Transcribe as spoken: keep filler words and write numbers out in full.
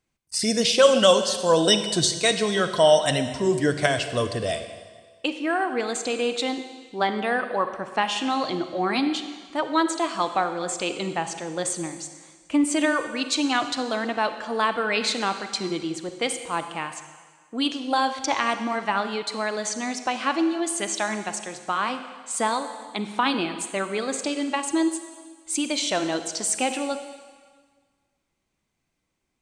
See the show notes for a link to schedule your call and improve your cash flow today. If you're a real estate agent, lender, or professional in Orange that wants to help our real estate investor listeners, consider reaching out to learn about collaboration opportunities with this podcast. We'd love to add more value to our listeners by having you assist our investors buy, sell, and finance their real estate investments. See the show notes to schedule a